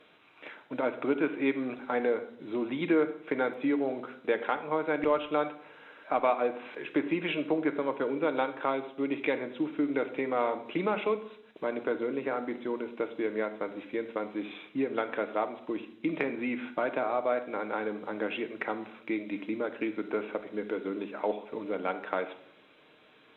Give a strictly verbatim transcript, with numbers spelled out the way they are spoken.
Und als drittes eben eine solide Finanzierung der Krankenhäuser in Deutschland. Aber als spezifischen Punkt jetzt nochmal für unseren Landkreis würde ich gerne hinzufügen das Thema Klimaschutz. Meine persönliche Ambition ist, dass wir im Jahr zwanzig vierundzwanzig hier im Landkreis Ravensburg intensiv weiterarbeiten an einem engagierten Kampf gegen die Klimakrise. Das habe ich mir persönlich auch für unseren Landkreis